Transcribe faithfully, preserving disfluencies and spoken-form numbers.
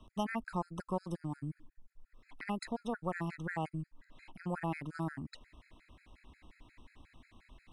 Then I called the Golden One, and I told her what I had read and what I had learned.